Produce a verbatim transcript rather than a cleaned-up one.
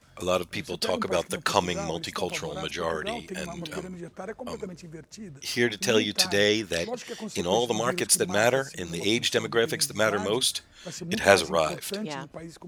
A lot of Você people pega talk um país about the como coming Portugal, eles estão multicultural favoráveis. Portugal majority, tem uma, uma and um, pirâmide etária um, completamente invertida. here to tell you Nunca, today that lógico que é in all consequência the do vírus markets que that mata matter, essa in the age demographics that matter velocidade, most, vai ser it muito has mais arrived. importante Yeah. num país como